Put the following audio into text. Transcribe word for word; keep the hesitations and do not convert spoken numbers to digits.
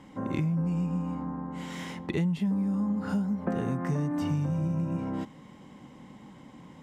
与你变成永恒的个体。